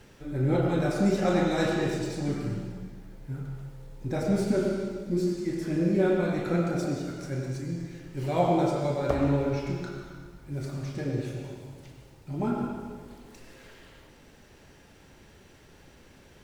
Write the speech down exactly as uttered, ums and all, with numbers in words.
Dann hört man, dass nicht alle gleichmäßig zurückgehen. Ja? Und das müsst ihr, müsstet ihr trainieren, weil ihr könnt das nicht Akzente singen. Wir brauchen das aber bei dem neuen Stück, denn das kommt ständig vor. Nochmal?